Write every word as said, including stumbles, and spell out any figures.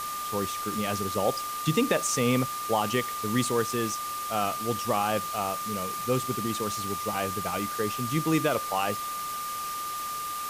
regulatory scrutiny as a result. Do you think that same logic, the resources uh, will drive, uh, you know, those with the resources will drive the value creation? Do you believe that applies?